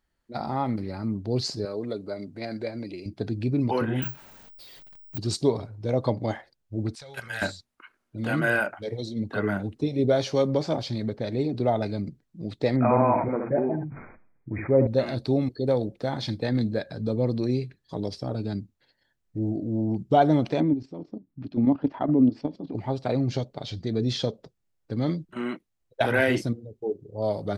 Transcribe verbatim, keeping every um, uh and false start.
لا اعمل يا عم، بص اقول لك بعمل بيعمل بيعمل ايه. انت بتجيب قول لي. المكرونه، بتسلقها، ده رقم واحد، وبتسوي تمام. الرز. تمام، تمام. ده رز المكرونه، تمام. وبتقلي بقى شويه بصل عشان يبقى تقليه، دول على جنب. وبتعمل برضو اه، شويه مظبوط. دقه، وشويه دقه مم. توم كده وبتاع عشان تعمل دقه، ده برضو ايه، خلصتها على جنب. و- وبعد ما بتعمل الصلصه، بتقوم واخد حبه من الصلصه، تقوم حاطط عليهم شطه عشان تبقى دي الشطه. تمام. مم. لا، رايق. هترسم منها كله. اه بعد